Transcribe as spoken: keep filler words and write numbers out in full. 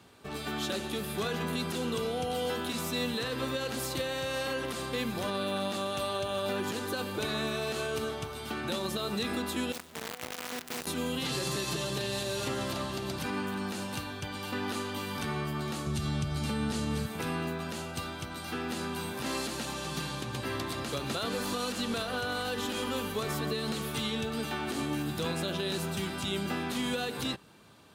Chaque fois je crie ton nom qui s'élève vers le ciel, et moi je t'appelle. Dans un écho tu réponds, sourire est éternel. Comme un refrain d'image, je revois ce dernier film où dans un geste ultime tu as quitté